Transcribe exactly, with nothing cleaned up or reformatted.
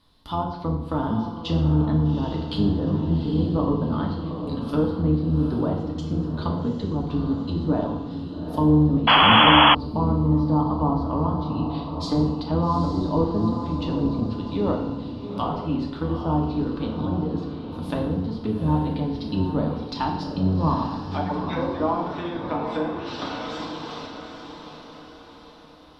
Parts from France, Germany and the United Kingdom in Geneva overnight in the first meeting with the West since the conflict erupted with Israel. Following the meeting, Iran's Foreign Minister Abbas Araghchi said Tehran was open to future meetings with Europe, but he's criticised European leaders for failing to speak out against Israel's attacks in Iran. I have no guarantee of consent.